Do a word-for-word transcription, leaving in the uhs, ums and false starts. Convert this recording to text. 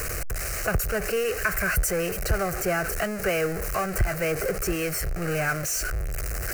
datblygu ac ati, traddodiad yn byw ond hefyd y dydd Williams.